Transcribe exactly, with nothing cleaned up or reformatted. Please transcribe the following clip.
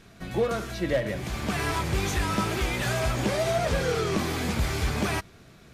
Город Челябинск.